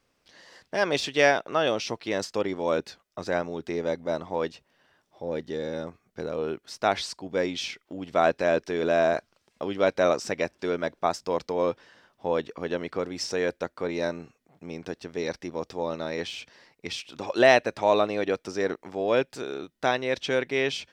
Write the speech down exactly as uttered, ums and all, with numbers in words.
Nem, és ugye nagyon sok ilyen sztori volt az elmúlt években, hogy, hogy uh, például Stash Skube is úgy vált el tőle, úgy vált el a Szegedtől, meg Pastortól, hogy, hogy amikor visszajött, akkor ilyen, mint hogyha vért ivott volna, és, és lehetett hallani, hogy ott azért volt tányércsörgés,